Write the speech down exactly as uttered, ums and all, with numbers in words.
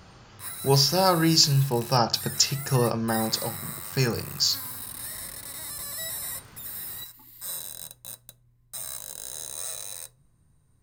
Was there a reason for that particular amount of feelings?